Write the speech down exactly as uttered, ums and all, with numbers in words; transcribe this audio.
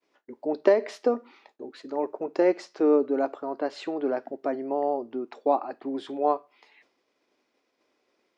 Le contexte, donc c'est dans le contexte de la présentation de l'accompagnement de trois à douze mois